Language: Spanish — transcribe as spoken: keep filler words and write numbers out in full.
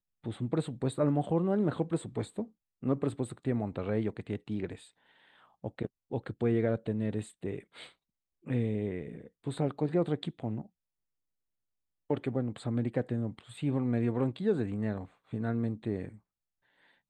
pues un presupuesto, a lo mejor no el mejor presupuesto, no el presupuesto que tiene Monterrey o que tiene Tigres, o que, o que puede llegar a tener este, eh, pues al cualquier otro equipo, ¿no? Porque bueno, pues América ha tenido, pues sí, bueno, medio bronquillas de dinero. Finalmente,